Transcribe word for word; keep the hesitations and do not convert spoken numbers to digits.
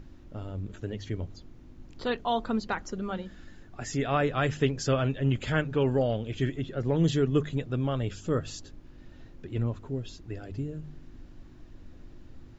um, for the next few months. So it all comes back to the money. I see. I, I think so, and, and you can't go wrong if you if, as long as you're looking at the money first. But you know, of course, the idea